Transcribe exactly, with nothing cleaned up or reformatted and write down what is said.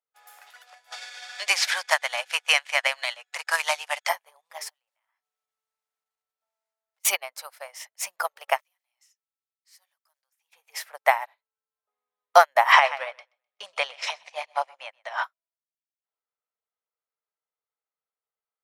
Disfruta de la eficiencia de un eléctrico y la libertad de un gasolina. Sin enchufes, sin complicaciones. Solo conducir y disfrutar. Honda Hybrid. Inteligencia en movimiento.